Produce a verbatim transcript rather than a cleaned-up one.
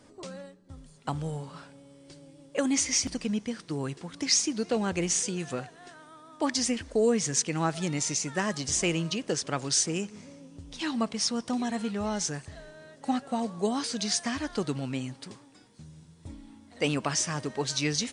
Amor, eu necessito que me perdoe por ter sido tão agressiva, por dizer coisas que não havia necessidade de serem ditas para você, que é uma pessoa tão maravilhosa, com a qual gosto de estar a todo momento. Tenho passado por dias difíceis.